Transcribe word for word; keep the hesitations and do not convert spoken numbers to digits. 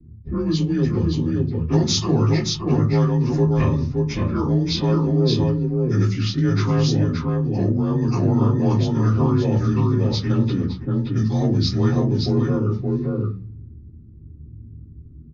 Through his wheel, through his wheel. Don't score, don't score. Don't ride on the footpath. Keep your own side of the road. And if you see a traveler, travel around the corner once in a hurry off, hurry off, counted, and always lay, always lay, for there.